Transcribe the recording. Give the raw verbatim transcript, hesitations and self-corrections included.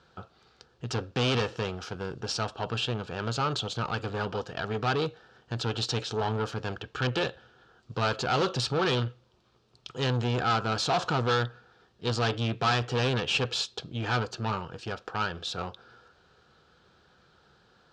it's a beta thing for the, the self-publishing of Amazon, so it's not like available to everybody, and so it just takes longer for them to print it. But I looked this morning, and the uh, the softcover is like you buy it today and it ships, t you have it tomorrow if you have Prime. So